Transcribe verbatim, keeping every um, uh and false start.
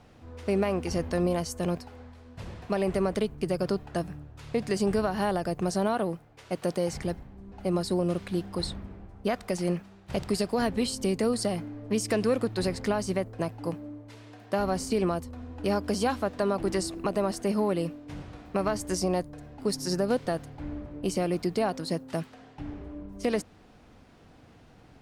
või mängis, et on minestanud. Ma olin tema trikkidega tuttav. Ütlesin kõva häälega, et ma saan aru, et ta teeskleb. Tema suunurk liikus. Jätkasin, et kui sa kohe püsti ei tõuse, viskan turgutuseks klaasi vett näkku. Ta avas silmad ja hakkas jahvatama, kuidas ma temast ei hooli. Ma vastasin, et kust sa seda võtad? Ise olid ju teaduseta. Sellest